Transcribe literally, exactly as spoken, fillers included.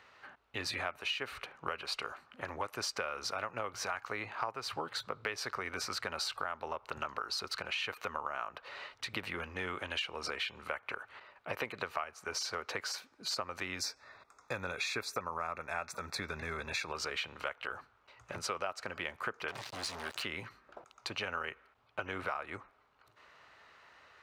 is you have the shift register. And what this does, I don't know exactly how this works, but basically this is going to scramble up the numbers. So it's going to shift them around to give you a new initialization vector. I think it divides this, so it takes some of these and then it shifts them around and adds them to the new initialization vector. And so that's going to be encrypted using your key to generate a new value.